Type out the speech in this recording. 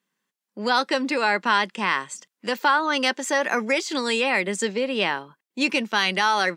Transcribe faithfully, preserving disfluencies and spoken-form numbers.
Welcome to our podcast. The following episode originally aired as a video. You can find all our